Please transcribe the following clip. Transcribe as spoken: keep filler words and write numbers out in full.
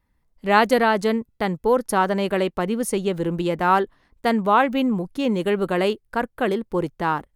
இராஜராஜன் தன் போர்ச் சாதனைகளைப் பதிவு செய்ய விரும்பியதால், தன் வாழ்வின் முக்கிய நிகழ்வுகளை கற்களில் பொறித்தார்.